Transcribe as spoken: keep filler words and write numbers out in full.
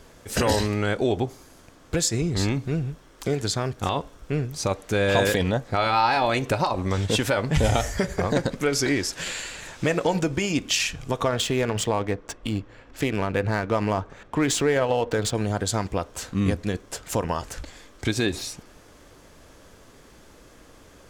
Från Åbo. Precis. Mm. Mm. Intressant. Ja. Mm. Så att, eh, halvfinne? Ja, ja, inte halv, men tjugofem. ja. Ja. Precis. Men On the Beach var kanske genomslaget i Finland, den här gamla Chris Rea-låten som ni hade samplat mm. i ett nytt format. Precis.